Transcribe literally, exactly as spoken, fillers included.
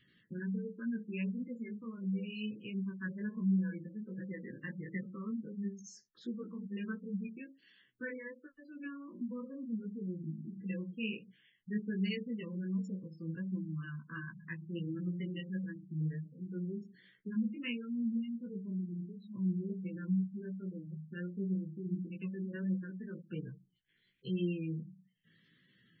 Bueno, entonces cuando estoy alguien que sea el favor de empacarte la comida, ahorita te toca hacer, hacer todo, entonces es súper complejo al principio, pero ya después de uno borda los unos segundos. Creo que después de eso ya uno no se acostumbra como a, a, a que uno no tenga esa tranquilidad. Entonces, digamos que me ha ido muy bien, pero por momentos a uno le pega mucho la soledad. Claro que uno tiene que aprender a avanzar, pero pega. Eh,